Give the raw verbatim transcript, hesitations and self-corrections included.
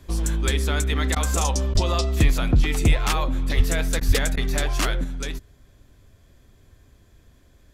你想點樣交收 ？Pull up 戰神 G T R， 停車熄匙停車場。